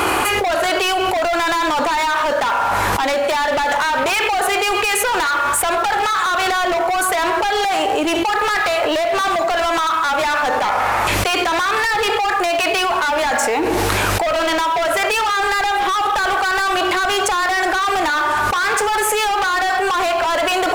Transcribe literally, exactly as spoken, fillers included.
Positive કોરોનાના નોંધાયા હતા અને ત્યારબાદ આ બે પોઝિટિવ કેસોના સંપર્કમાં આવેલા લોકો સેમ્પલ લઈ રિપોર્ટ માટે લેબમાં મોકલવામાં આવ્યા હતા. તે તમામના રિપોર્ટ નેગેટિવ આવ્યા છે. કોરોનાના પોઝિટિવ આવનારા ભાવ તાલુકાના મીઠાવી ચારણ ગામના પાંચ વર્ષીય બાળક મહેક અરવિંદ